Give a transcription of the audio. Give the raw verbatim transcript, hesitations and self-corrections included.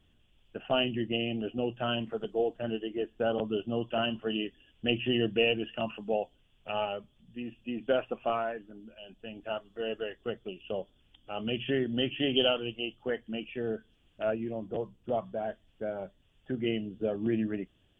to find your game. There's no time for the goaltender to get settled. There's no time for you to make sure your bed is comfortable. Uh, these these best of fives and, and things happen very, very quickly. So uh, make sure make sure you get out of the gate quick. Make sure uh, you don't, don't drop back uh, two games uh, really, really